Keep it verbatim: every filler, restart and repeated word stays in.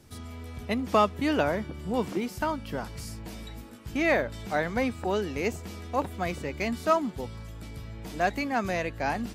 and popular movie soundtracks. Here are my full list of my second songbook: Latin American